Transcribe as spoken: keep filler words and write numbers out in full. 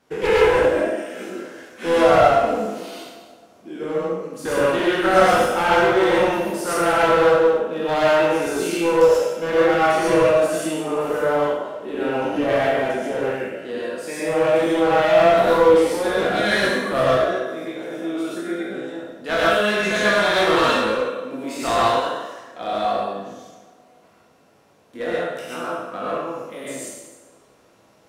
Yeah, no, I don't know. It's